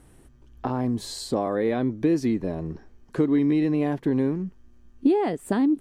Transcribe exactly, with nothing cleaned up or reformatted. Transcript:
I'm sorry, I'm busy then. Could we meet in the afternoon? Yes, I'm